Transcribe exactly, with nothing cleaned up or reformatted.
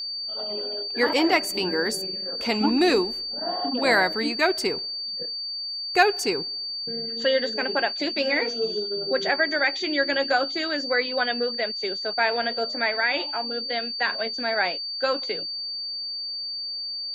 Your index fingers can move wherever you go to. Go to. So you're just going to put up two fingers. Whichever direction you're going to go to is where you want to move them to. So if I want to go to my right, I'll move them that way to my right. Go to.